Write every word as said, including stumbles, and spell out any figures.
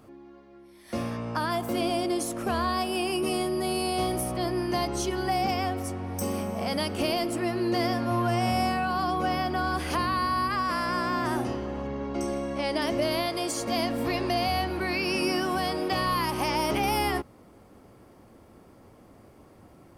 I finished crying in the instant that you left, and I can't remember where or when or how. And I banished every memory you and I had ever.